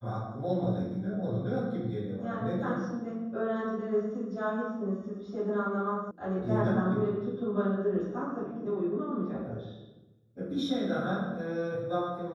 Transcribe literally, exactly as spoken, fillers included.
hakkım olmadığı gibi onun da yok gibi geliyor bana. Yani, sen Nedir? şimdi öğrencilere "Siz cahilsiniz, siz bir şeyden anlamazsın." hani, Diyemem dersen, ki. böyle bir tutum barındırırsan tabii ki de uygun Evet. olmayacaktır. E, bir şey daha, eee, vaktim